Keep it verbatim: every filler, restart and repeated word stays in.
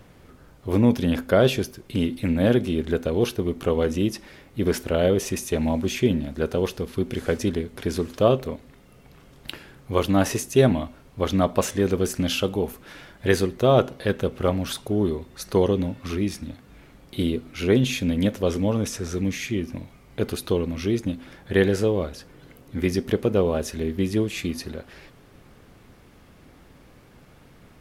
внутренних качеств и энергии для того, чтобы проводить и выстраивать систему обучения. Для того, чтобы вы приходили к результату, важна система, важна последовательность шагов. Результат – это про мужскую сторону жизни. И женщины нет возможности за мужчину эту сторону жизни реализовать в виде преподавателя, в виде учителя.